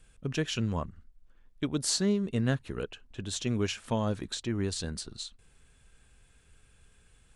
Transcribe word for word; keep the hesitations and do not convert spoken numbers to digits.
Objection one. It would seem inaccurate to distinguish five exterior senses.